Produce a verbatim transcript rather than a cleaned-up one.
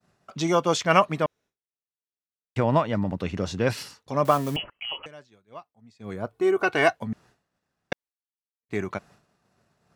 事業投資家の三戸表の山本博史です。この番組ラジオではお店をやっている方やお店をやっている方